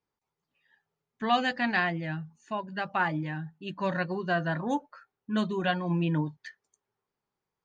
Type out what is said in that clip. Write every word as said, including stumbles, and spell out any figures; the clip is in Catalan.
Plor de canalla, foc de palla i correguda de ruc no duren un minut.